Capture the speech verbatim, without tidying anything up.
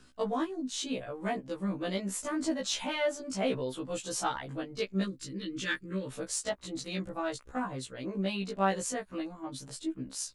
A wild cheer rent the room, and instanter the chairs and tables were pushed aside when Dick Milton and Jack Norfolk stepped into the improvised prize ring made by the circling arms of the students.